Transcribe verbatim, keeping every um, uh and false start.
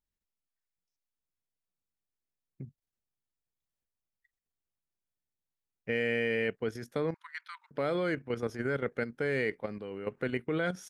Eh, pues sí he estado un poquito ocupado y pues así de repente cuando veo películas,